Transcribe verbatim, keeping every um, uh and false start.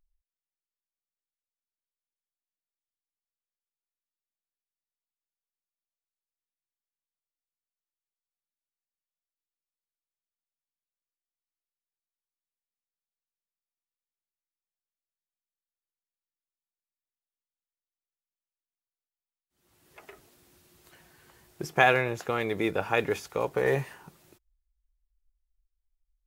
This pattern is going to be the Hydroscope